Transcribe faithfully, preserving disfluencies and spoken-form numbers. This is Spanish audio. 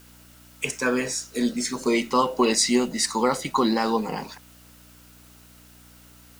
Esta vez el disco fue editado por el sello discográfico Lago Naranja.